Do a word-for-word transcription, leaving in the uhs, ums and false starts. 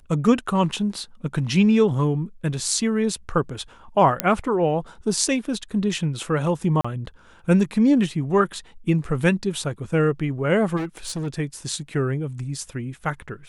A good conscience, a congenial home, and a serious purpose are, after all, the safest conditions for a healthy mind, and the community works in preventive psychotherapy wherever it facilitates the securing of these three factors.